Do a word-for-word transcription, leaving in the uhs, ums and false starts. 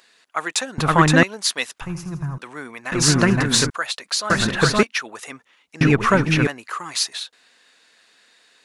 I returned to I find returned Nayland Smith pacing about the room in that room state in of suppressed excitement habitual with him in the, the approach of any crisis.